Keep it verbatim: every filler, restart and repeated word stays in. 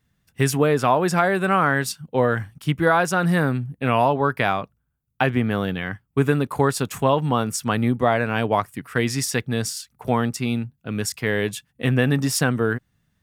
His way is always higher than ours, or keep your eyes on him and it'll all work out, I'd be a millionaire. Within the course of twelve months, my new bride and I walked through crazy sickness, quarantine, a miscarriage, and then in December,